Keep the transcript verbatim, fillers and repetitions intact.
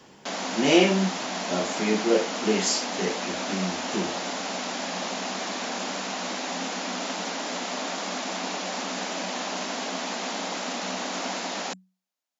Name a favorite place that you've been to.